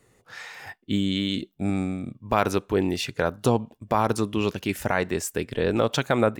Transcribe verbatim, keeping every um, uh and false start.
i mm, bardzo płynnie się gra. Do, bardzo dużo takiej frajdy jest z tej gry. No czekam na